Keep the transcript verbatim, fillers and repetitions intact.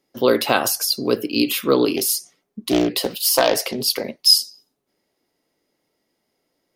simpler tasks with each release due to size constraints.